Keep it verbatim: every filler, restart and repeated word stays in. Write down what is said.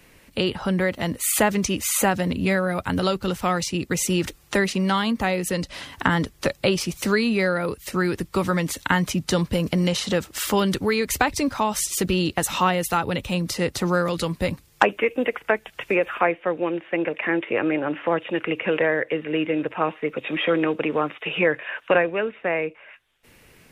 eight hundred seventy-seven euro, and the local authority received thirty-nine thousand eighty-three euro through the government's anti-dumping initiative fund. Were you expecting costs to be as high as that when it came to, to rural dumping? I didn't expect it to be as high for one single county. I mean, unfortunately, Kildare is leading the posse, which I'm sure nobody wants to hear. But I will say